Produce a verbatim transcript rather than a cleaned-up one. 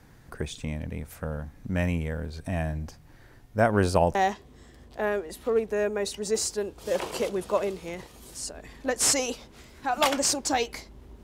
Christianity for many years, and that resulted. Uh, um, it's probably the most resistant bit of kit we've got in here. So let's see how long this will take.